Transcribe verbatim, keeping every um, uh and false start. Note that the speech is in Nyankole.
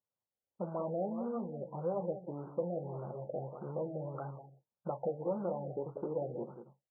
Omwana w'omwishiki ariyo ahekuriire eishokye na marakara omungaro makozire omu rangi erikwiragura.